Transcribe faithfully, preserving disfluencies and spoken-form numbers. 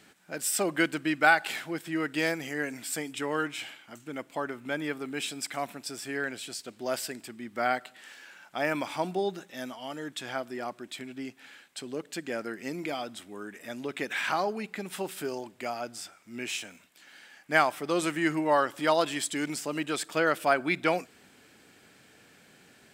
It's so good to be back with you again here in Saint George. I've been a part of many of the missions conferences here, and it's just a blessing to be back. I am humbled and honored to have the opportunity to look together in God's Word and look at how we can fulfill God's mission. Now, for those of you who are theology students, let me just clarify, we don't